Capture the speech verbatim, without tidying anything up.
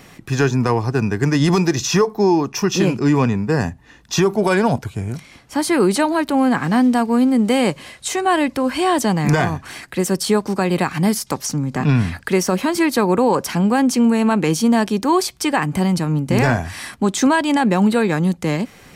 빚어진다고 하던데. 근데 이분들이 지역구 출신 예. 의원인데 지역구 관리는 어떻게 해요? 사실 의정 활동은 안 한다고 했는데 출마를 또 해야 하잖아요. 네. 그래서 지역구 관리를 안 할 수도 없습니다. 음. 그래서 현실적으로 장관 직무에만 매진하기도 쉽지가 않다는 점인데요. 네. 뭐 주말이나 명절 연휴 때